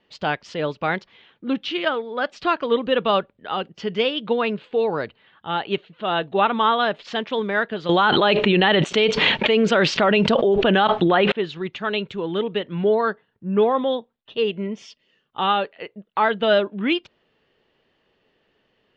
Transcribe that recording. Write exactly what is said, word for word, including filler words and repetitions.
Stock Sales Barnes. Lucia, let's talk a little bit about uh, today going forward. Uh, if uh, Guatemala, if Central America is a lot like the United States, things are starting to open up, life is returning to a little bit more normal cadence. Uh, are the REIT